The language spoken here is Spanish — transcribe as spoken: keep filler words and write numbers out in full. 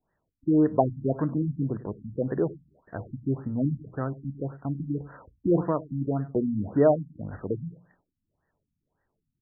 que va a ser la continuación del podcast anterior. Así que si no han escuchado el podcast anterior, porfa, pidan permiso con las orejas.